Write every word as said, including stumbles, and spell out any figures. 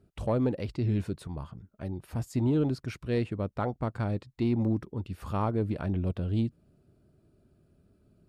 Träumen echte Hilfe zu machen. Ein faszinierendes Gespräch über Dankbarkeit, Demut und die Frage, wie eine Lotterie